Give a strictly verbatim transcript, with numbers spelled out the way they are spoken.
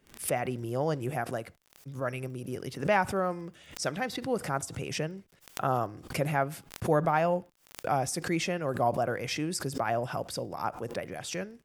fatty meal and you have like running immediately to the bathroom. Sometimes people with constipation um, can have poor bile uh, secretion or gallbladder issues because bile helps a lot with digestion.